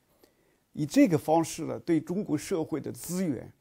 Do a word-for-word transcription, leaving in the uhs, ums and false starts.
以这个方式呢，对中国社会的资源